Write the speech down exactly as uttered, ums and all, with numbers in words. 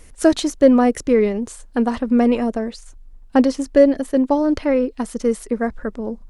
Such has been my experience, and that of many others, and it has been as involuntary as it is irreparable.